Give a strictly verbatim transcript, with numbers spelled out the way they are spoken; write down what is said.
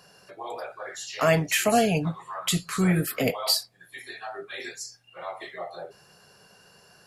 I'm trying to prove it.